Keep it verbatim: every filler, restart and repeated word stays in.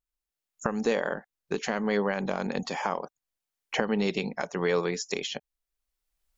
From there, the tramway ran down into Howth, terminating at the railway station.